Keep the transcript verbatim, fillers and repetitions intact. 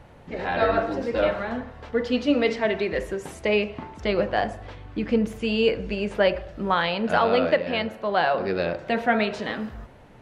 patterns go up to the stuff. Camera. We're teaching Mitch how to do this, so stay stay with us. You can see these like lines. I'll uh, link the yeah. pants below. Look at that. They're from H and M.